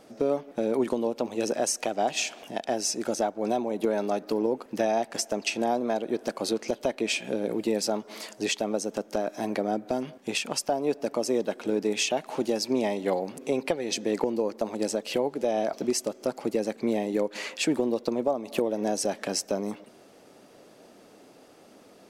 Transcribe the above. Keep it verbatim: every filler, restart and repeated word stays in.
Úgy gondoltam, hogy ez, ez keves, ez igazából nem egy olyan nagy dolog, de elkezdtem csinálni, mert jöttek az ötletek, és úgy érzem, az Isten vezetette engem ebben. És aztán jöttek az érdeklődések, hogy ez milyen jó. Én kevésbé gondoltam, hogy ezek jók, de biztattak, hogy ezek milyen jó. És úgy gondoltam, hogy valamit jó lenne ezzel kezdeni.